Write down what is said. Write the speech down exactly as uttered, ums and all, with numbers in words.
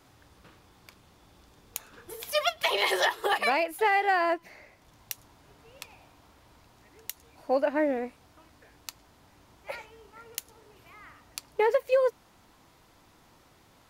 Stupid thing doesn't work. Right side up. Hold it harder. Now the fuel.